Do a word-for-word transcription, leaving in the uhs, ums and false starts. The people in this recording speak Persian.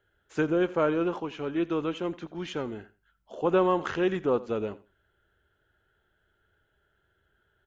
صدای فریاد خوشحالی داداشم تو گوشمه. خودمم خیلی داد زدم.